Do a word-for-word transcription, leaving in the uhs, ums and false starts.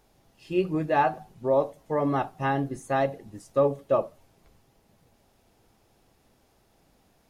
He would add broth from a pan beside the stove top.